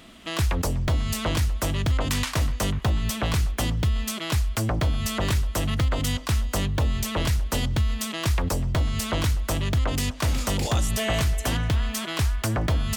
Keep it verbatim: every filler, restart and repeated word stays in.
Was that